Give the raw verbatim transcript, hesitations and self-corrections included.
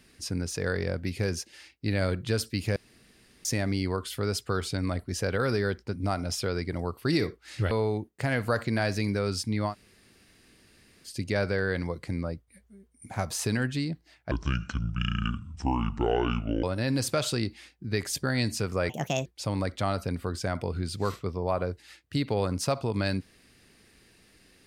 in this area, because, you know, just because SAMe works for this person, like we said earlier, it's not necessarily going to work for you. Right. So kind of recognizing those nuances together and what can like have synergy, I think can be very valuable. And, and especially the experience of like okay. someone like Jonathan, for example, who's worked with a lot of people and supplement